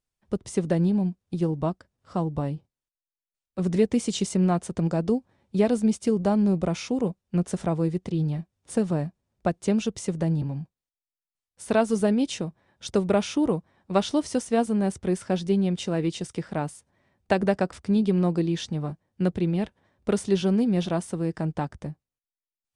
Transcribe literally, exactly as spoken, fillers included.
под псевдонимом Елбак Халбай. В две тысячи семнадцатом году я разместил данную брошюру на цифровой витрине ЦВ под тем же псевдонимом. Сразу замечу, что в брошюру вошло все связанное с происхождением человеческих рас, тогда как в книге много лишнего, например, прослежены межрасовые контакты.